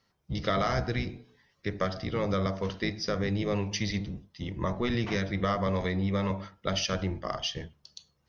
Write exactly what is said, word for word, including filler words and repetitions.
I Caladri che partirono dalla fortezza venivano uccisi tutti, ma quelli che arrivavano venivano lasciati in pace.